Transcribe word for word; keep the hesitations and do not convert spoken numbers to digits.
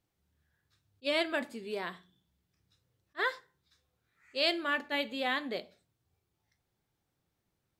ಏನು ಮಾಡ್ತಿದ್ದೀಯಾ? ಹಾಂ, ಏನು ಮಾಡ್ತಾ ಇದ್ದೀಯಾ ಅಂದೆ.